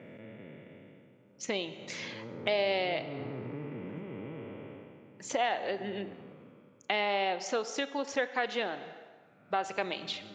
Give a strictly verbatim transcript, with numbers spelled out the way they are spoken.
Sim. É... É... É... Seu círculo circadiano, basicamente.